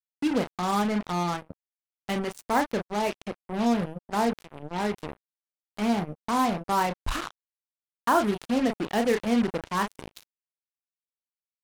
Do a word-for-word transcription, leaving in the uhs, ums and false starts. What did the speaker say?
He went on and on, and the spark of light kept growing larger and larger, and by and by, pop! Out he came at the other end of the passage.